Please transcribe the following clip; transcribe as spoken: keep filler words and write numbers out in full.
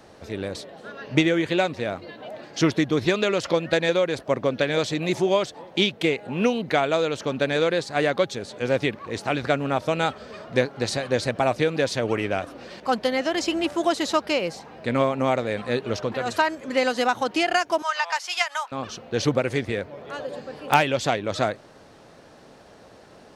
Videovigilancia, sustitución de los contenedores por contenedores ignífugos y que nunca al lado de los contenedores haya coches, es decir, establezcan una zona de, de, de separación de seguridad. ¿Contenedores ignífugos eso qué es? Que no, no arden. Eh, los contenedores. ¿Pero están de los de bajo tierra como en la casilla? No. No, de superficie. Ah, de superficie. Hay, los hay, los hay.